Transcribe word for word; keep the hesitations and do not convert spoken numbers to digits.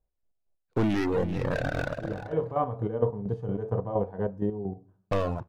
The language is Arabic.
قول لي يعني. اه. ايوه فاهمك، اللي هي ريكومنديشن ليتر بقى والحاجات دي و... آه.